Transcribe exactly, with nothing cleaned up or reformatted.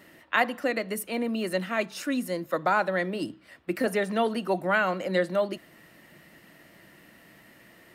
I declare that this enemy is in high treason for bothering me because there's no legal ground and there's no legal